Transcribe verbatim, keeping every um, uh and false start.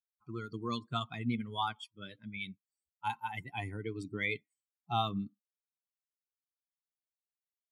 The World Cup, I didn't even watch, but I mean, I I, I heard it was great. Um,